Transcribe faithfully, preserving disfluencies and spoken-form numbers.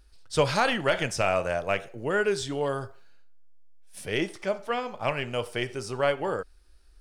So how do you reconcile that? Like, where does your faith come from? I don't even know if faith is the right word.